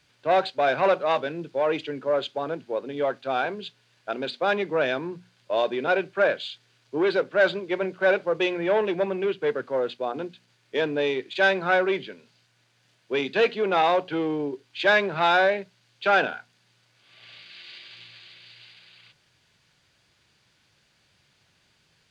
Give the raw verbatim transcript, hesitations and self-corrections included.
Talks by Hulett Obind, Far Eastern correspondent for the New York Times, and Miss Fania Graham of the United Press, who is at present given credit for being the only woman newspaper correspondent in the Shanghai region. We take you now to Shanghai, China.